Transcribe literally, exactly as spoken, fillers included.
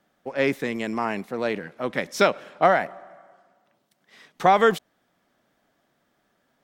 A thing in mind for later. Okay, so, all right. Proverbs